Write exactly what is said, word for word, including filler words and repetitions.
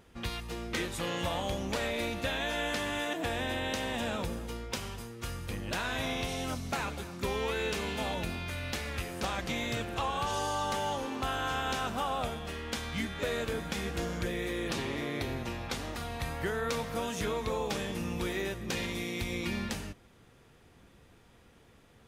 It's a long way down, and I ain't about to go it alone. If I give all my heart, you better get ready, girl, 'cause you're going with me.